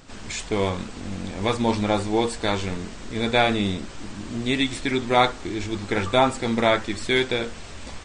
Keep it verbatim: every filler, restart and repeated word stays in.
что возможен развод, скажем. Иногда они не регистрируют брак, живут в гражданском браке. Все это